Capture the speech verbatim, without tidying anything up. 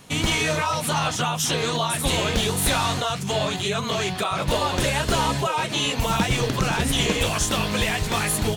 Генерал, зажавший ласть, склонился над военной картой. Вот это понимаю, прости, то, что, блять, возьму